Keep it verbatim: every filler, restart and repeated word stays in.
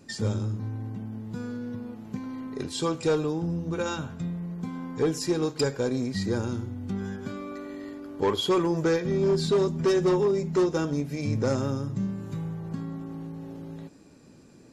El sol te alumbra, el cielo te acaricia. Por solo un beso te doy toda mi vida.